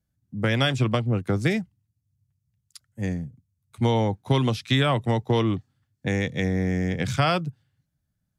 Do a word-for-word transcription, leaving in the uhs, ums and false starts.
בעיניים של בנק מרכזי, כמו כל משקיע, או כמו כל אחד,